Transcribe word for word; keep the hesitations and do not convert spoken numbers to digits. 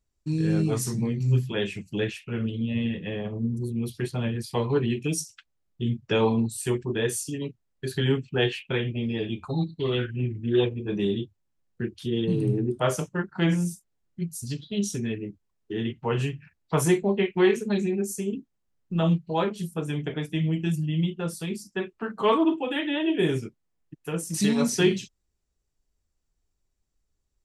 É, eu gosto Isso. muito do Flash. O Flash, pra mim, é, é um dos meus personagens favoritos. Então, se eu pudesse escolher o Flash para entender ali como que é viver a vida dele, porque Uhum. ele passa por coisas putz, difíceis, né? Ele, ele pode fazer qualquer coisa, mas ainda assim não pode fazer muita coisa. Tem muitas limitações até por causa do poder dele mesmo. Então, assim, tem Sim, sim. bastante